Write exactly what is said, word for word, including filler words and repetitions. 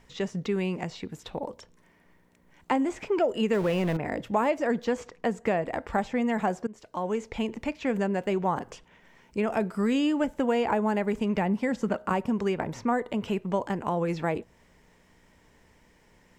just doing as she was told. And this can go either way in a marriage. Wives are just as good at pressuring their husbands to always paint the picture of them that they want. You know, agree with the way I want everything done here so that I can believe I'm smart and capable and always right.